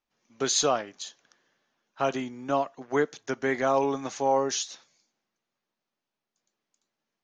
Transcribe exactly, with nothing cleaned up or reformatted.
Besides, had he not whipped the big owl in the forest?